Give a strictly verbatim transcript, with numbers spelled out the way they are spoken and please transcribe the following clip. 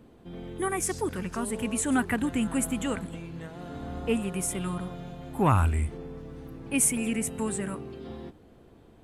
Non hai saputo le cose che vi sono accadute in questi giorni? Egli disse loro: quali? Essi gli risposero: